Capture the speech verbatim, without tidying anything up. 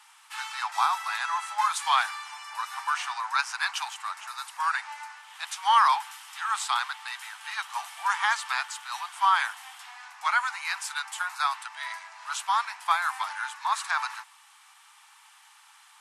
Could be a wildland or forest fire, or a commercial or residential structure that's burning. And tomorrow, your assignment may be a vehicle or hazmat spill and fire. Whatever the incident turns out to be, responding firefighters must have a